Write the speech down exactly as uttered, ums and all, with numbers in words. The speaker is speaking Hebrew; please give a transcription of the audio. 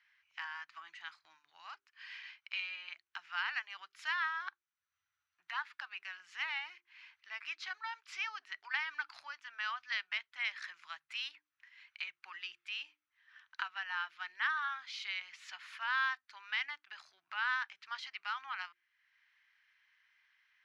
הדברים שאנחנו אומרות, אבל אני רוצה דווקא בגלל זה להגיד שהם לא המציאו את זה. אולי הם לקחו את זה מאוד להיבט חברתי, פוליטי, אבל ההבנה ששפה תומנת בחובה את מה שדיברנו עליו,